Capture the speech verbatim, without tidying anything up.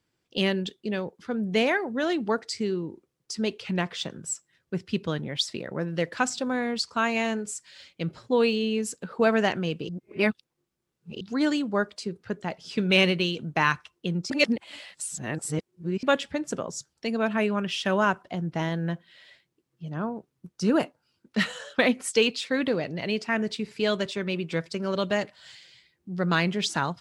And, you know, from there, really work to, to make connections with people in your sphere, whether they're customers, clients, employees, whoever that may be. You're really work to put that humanity back into it. Sense it. Think about your principles. Think about how you want to show up, and then, you know, do it, right? Stay true to it. And anytime that you feel that you're maybe drifting a little bit, remind yourself